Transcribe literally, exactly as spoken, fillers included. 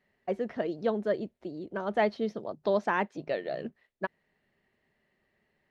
还是可以用这一滴，然后再去什么多杀几个人，然后